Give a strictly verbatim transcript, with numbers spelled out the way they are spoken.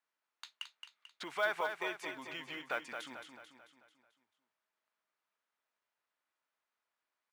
two five of eighty will give you thirty-two.